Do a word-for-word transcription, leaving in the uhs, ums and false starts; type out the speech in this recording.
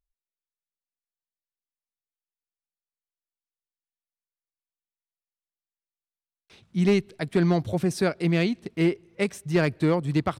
Il est actuellement professeur émérite et ex-directeur du département